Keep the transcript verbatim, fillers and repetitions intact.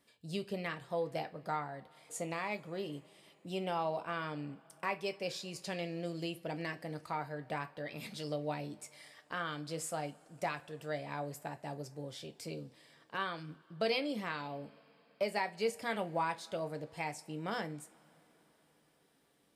you cannot hold that regard. And I agree. You know, um, I get that she's turning a new leaf, but I'm not going to call her Doctor Angela White, um, just like Doctor Dre. I always thought that was bullshit, too. Um, but anyhow, as I've just kind of watched over the past few months,